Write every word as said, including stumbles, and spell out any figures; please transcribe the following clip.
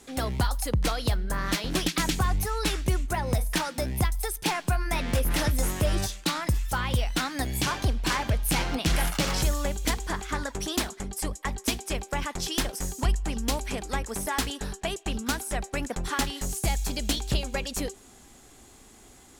No, about to blow your mind. We about to leave you breathless. Call the doctors, paramedics, cause the stage on fire. I'm not talking pyrotechnics. Got the chili pepper, jalapeno, too addictive, red hot Cheetos. Wait, we move hip like wasabi. Baby monster, bring the party. Step to the beat, came ready to